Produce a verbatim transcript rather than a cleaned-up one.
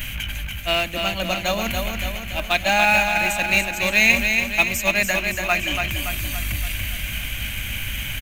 uh, Demang Lebar Daun uh, pada hari Senin sore, Kamis sore dan Minggu pagi.